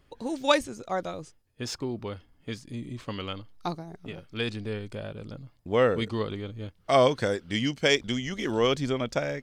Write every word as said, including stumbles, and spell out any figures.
Who voices are those? It's Schoolboy. His he, he from Atlanta. Okay, okay. Yeah, legendary guy at Atlanta. Word. We grew up together. Yeah. Oh, okay. Do you pay? Do you get royalties on a tag?